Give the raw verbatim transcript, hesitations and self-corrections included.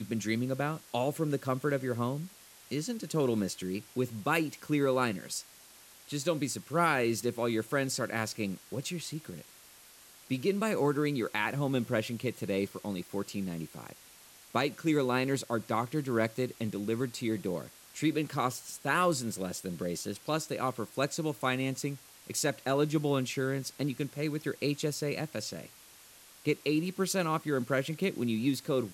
you've been dreaming about, all from the comfort of your home, isn't a total mystery with Byte clear aligners. Just don't be surprised if all your friends start asking, what's your secret? Begin by ordering your at-home impression kit today for only fourteen ninety-five. Byte clear aligners are doctor-directed and delivered to your door. Treatment costs thousands less than braces, plus they offer flexible financing, accept eligible insurance, and you can pay with your H S A F S A. Get eighty percent off your impression kit when you use code